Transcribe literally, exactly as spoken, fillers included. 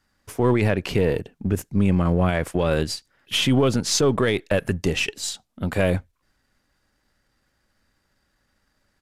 before we had a kid with me and my wife was she wasn't so great at the dishes, okay?